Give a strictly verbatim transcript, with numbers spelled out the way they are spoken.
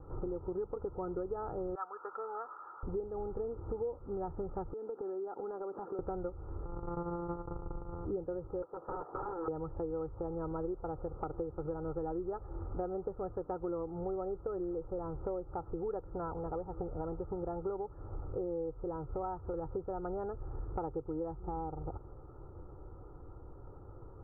Se le ocurrió porque cuando ella eh, era muy pequeña, viendo un tren, tuvo la sensación de que veía una cabeza flotando. Y entonces que ya hemos traído este año a Madrid para ser parte de estos veranos de la villa. Realmente es un espectáculo muy bonito. Él, se lanzó esta figura, que es una, una cabeza, realmente es un gran globo, eh, se lanzó a sobre las seis de la mañana para que pudiera estar